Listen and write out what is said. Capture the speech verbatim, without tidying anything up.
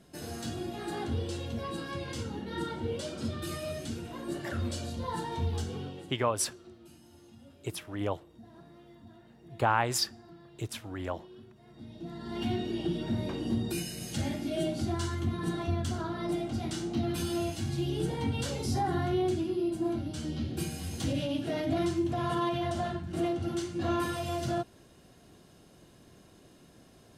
He goes, it's real. Guys, it's real.